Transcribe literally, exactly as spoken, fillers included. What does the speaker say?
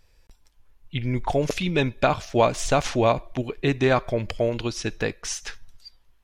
Il nous confie même parfois sa foi pour aider à comprendre ces textes.